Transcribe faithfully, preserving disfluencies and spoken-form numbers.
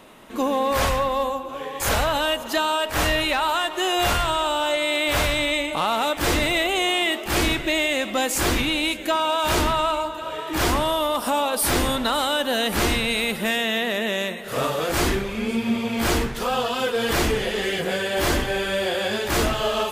को सज्जाद याद आए, आबिद की बेबसी का नोहा सुना रहे हैं, कासिम उठा रहे हैं।